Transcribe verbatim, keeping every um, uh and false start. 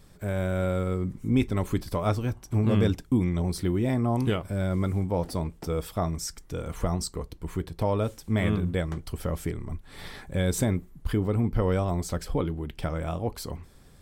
Uh, mitten av sjuttiotalet, alltså rätt, hon var mm. väldigt ung när hon slog igenom, ja. uh, men hon var ett sånt uh, franskt uh, stjärnskott på sjuttiotalet med mm. den Truffaut-filmen. Uh, sen provade hon på att göra en slags Hollywood-karriär också.